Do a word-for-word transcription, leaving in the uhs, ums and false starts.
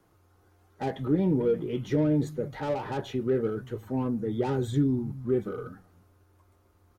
At Greenwood it joins the Tallahatchie River to form the Yazoo River.